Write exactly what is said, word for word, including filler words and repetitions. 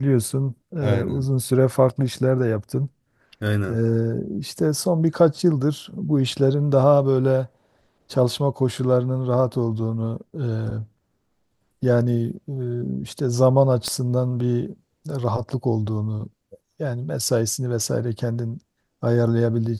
biliyorsun. Ee, Aynen. uzun süre farklı işler de yaptın. Aynen. Ee, işte son birkaç yıldır bu işlerin daha böyle çalışma koşullarının rahat olduğunu, yani e, işte zaman açısından bir rahatlık olduğunu, yani mesaisini vesaire kendin ayarlayabildiği